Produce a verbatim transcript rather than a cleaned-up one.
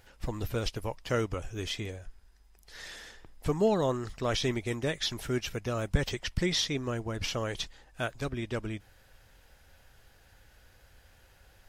from the first of October this year. For more on glycemic index and foods for diabetics, please see my website at w w w